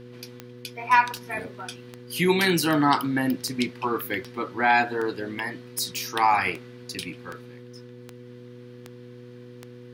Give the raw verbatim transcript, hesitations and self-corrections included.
It happens to everybody. Humans are not meant to be perfect, but rather they're meant to try to be perfect.